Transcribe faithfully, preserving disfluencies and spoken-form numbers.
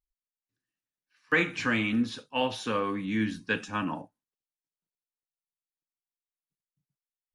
Freight trains also use the tunnel.